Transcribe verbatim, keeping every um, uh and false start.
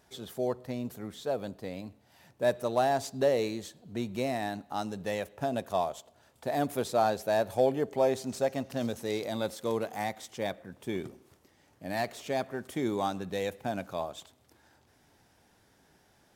verses fourteen through seventeen, that the last days began on the day of Pentecost. To emphasize that, hold your place in Second Timothy and let's go to Acts chapter two. In Acts chapter two on the day of Pentecost.